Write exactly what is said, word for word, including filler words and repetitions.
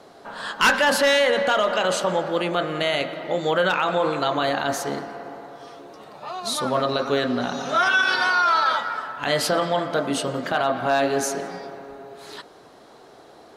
আকাশের তারকার সমপরিমাণ নেক ওমরের আমল নামায় আছে। সুবহানাল্লাহ কইেন না। আয়েশার মনটা ভীষণ খারাপ হয়ে গেছে।